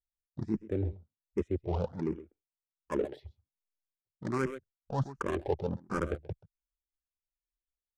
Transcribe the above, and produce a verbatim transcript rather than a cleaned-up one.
Ja sitten esipuhe oli aluksi. En ole koskaan kokenut tarvetta